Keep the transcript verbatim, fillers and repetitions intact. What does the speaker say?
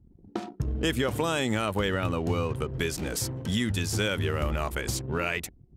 If you're flying halfway around the world for business, you deserve your own office, right?